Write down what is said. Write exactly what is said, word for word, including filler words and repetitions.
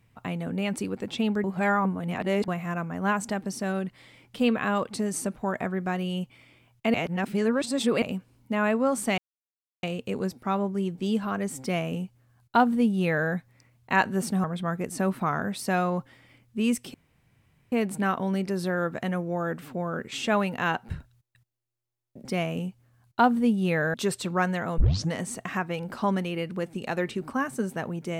I know Nancy with the chamber, who I had on my last episode, came out to support everybody. And now I will say it was probably the hottest day of the year at the Snow Farmers Market so far. So these kids not only deserve an award for showing up day of the year just to run their own business, having culminated with the other two classes that we did,